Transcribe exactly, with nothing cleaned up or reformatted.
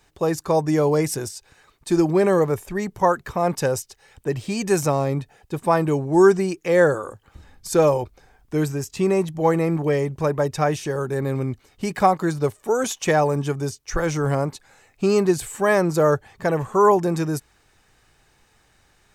place called the Oasis, to the winner of a three-part contest that he designed to find a worthy heir. So there's this teenage boy named Wade, played by Ty Sheridan, and when he conquers the first challenge of this treasure hunt, he and his friends are kind of hurled into this